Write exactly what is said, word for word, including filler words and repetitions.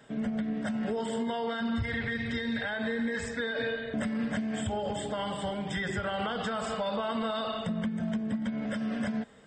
Осынау ән тербеткен ән емес пе? Соғыстан соң жесір ана жас баланы